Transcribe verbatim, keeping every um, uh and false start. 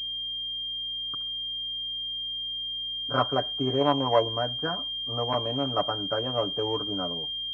Reflectiré la meua imatge novament en la pantalla del teu ordinador.